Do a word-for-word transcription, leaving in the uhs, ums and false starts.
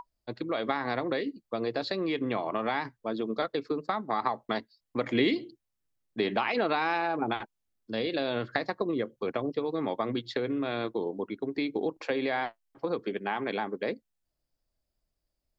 kim loại vàng ở trong đấy, và người ta sẽ nghiền nhỏ nó ra và dùng các cái phương pháp hóa học này, vật lý để đãi nó ra bạn ạ. Đấy là khai thác công nghiệp ở trong chỗ cái mỏ vàng Bình Sơn mà của một cái công ty của Australia phối hợp với Việt Nam để làm được đấy.